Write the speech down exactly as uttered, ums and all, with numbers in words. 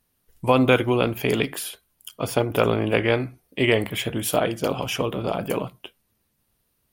Van der Gullen Félix, a szemtelen idegen, igen keserű szájízzel hasolt az ágy alatt.